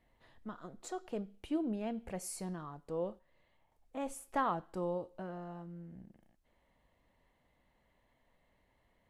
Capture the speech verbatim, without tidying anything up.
Ma ciò che più mi ha impressionato è stato ehm,